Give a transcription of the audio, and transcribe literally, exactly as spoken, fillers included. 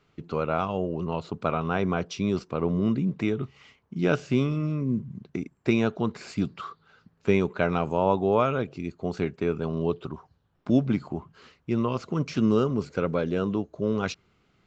litoral, o nosso Paraná e Matinhos para o mundo inteiro, e assim tem acontecido. Vem o Carnaval agora, que com certeza é um outro público, e nós continuamos trabalhando com a